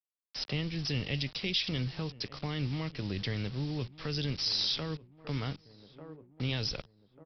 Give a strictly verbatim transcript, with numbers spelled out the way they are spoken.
Standards in education and health declined markedly during the rule of President Sarupamat Niaza.